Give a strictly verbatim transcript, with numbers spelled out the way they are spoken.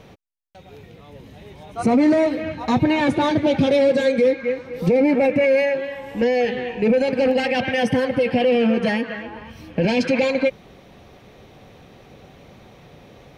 सभी लोग अपने स्थान पे खड़े हो जाएंगे। जो भी बैठे हैं मैं निवेदन करूंगा कि अपने स्थान पे खड़े हो जाएं। राष्ट्रगान को